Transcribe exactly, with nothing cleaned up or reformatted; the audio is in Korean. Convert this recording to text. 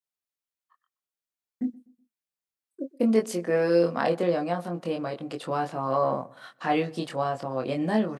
근데 지금 아이들 영양 상태 막 이런 게 좋아서 발육이 좋아서 옛날